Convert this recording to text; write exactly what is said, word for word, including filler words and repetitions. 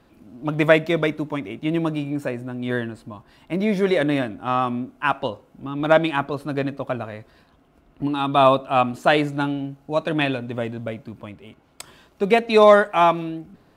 mag-divide kayo by two point eight, yun yung magiging size ng Uranus mo. And usually, ano yan, um, apple. Maraming apples na ganito kalaki. Mga about um, size ng watermelon divided by two point eight. To get your um,